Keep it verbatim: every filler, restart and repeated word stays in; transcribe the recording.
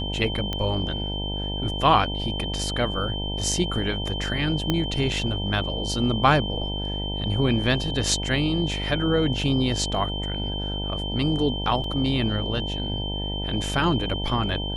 Jacob Bowman, who thought he could discover the secret of the transmutation of metals in the Bible, and who invented a strange heterogeneous doctrine of mingled alchemy and religion, and founded upon it